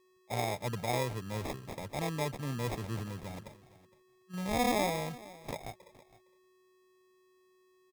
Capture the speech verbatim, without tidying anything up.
Uh, are the bars or nurses? Like, I don't know too many nurses using their job. No.